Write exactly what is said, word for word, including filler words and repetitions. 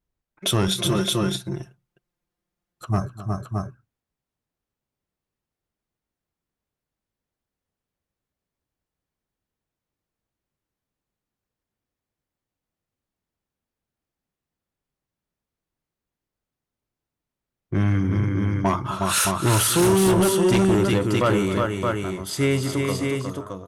そうです、そうです、そうですね。はい、はい、はい。うーん、まあ、まあ、でもそうなってくると、やっぱり、あの、政治とかが